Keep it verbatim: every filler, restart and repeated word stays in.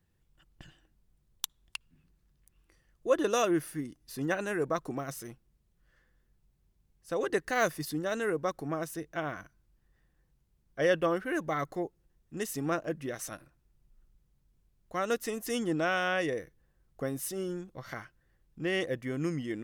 Wode lɔɔre firi Sunyane reba Kumase. Sɛ wode kaa fi Sunyane reba Kumase a, ɛyɛ dɔnhwere baako ne sima aduasa. Kwan no tenten nyinaa yɛ kwansin ɔha ne aduonu mmienu.